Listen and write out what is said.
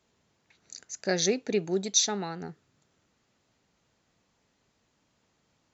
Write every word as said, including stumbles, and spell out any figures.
скажи прибудет шамана